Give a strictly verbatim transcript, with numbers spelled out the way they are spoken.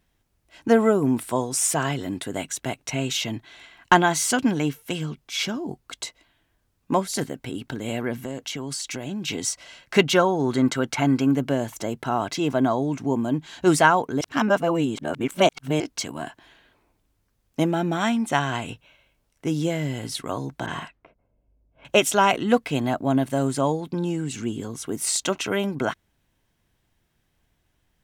The room falls silent with expectation, and I suddenly feel choked. Most of the people here are virtual strangers, cajoled into attending the birthday party of an old woman whose outlived Hammerweed be fit to her. In my mind's eye, the years roll back. It's like looking at one of those old newsreels with stuttering black